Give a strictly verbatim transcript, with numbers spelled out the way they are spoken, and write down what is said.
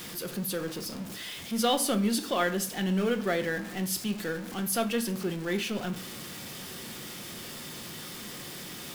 of conservatism. He's also a musical artist and a noted writer and speaker on subjects including racial and